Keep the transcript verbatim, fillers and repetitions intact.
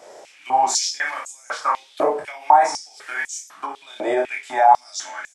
do sistema florestal tropical mais importante do planeta, que é a Amazônia.